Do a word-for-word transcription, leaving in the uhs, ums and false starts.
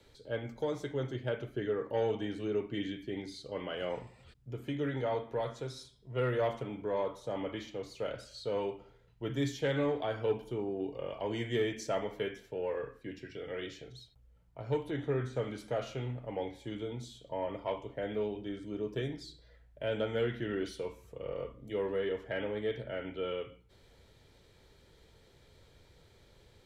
and consequently had to figure all of these little P G things on my own. The figuring out process very often brought some additional stress. So with this channel, I hope to uh, alleviate some of it for future generations. I hope to encourage some discussion among students on how to handle these little things. And I'm very curious of uh, your way of handling it and uh,